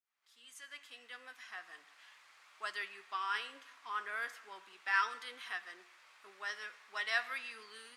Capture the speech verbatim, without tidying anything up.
Keys of the kingdom of heaven. Whether you bind on earth will be bound in heaven, and whether, whatever you loose